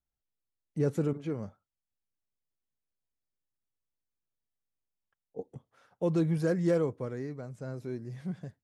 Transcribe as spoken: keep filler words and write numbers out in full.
Yatırımcı mı? O, o da güzel yer o parayı, ben sana söyleyeyim.